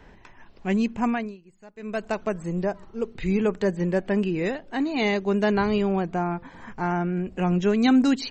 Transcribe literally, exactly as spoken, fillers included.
Ani pamani sapemba takpa zinda phi lopta zinda tangi ani gonda nang yong wada um rangjo nyamdu